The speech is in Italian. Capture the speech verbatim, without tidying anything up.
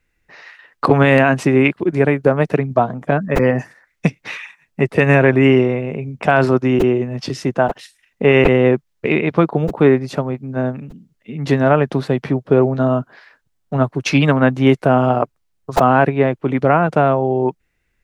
Come anzi direi da mettere in banca e e tenere lì in caso di necessità. E e e poi comunque diciamo in in generale tu sei più per una una cucina, una dieta varia, equilibrata o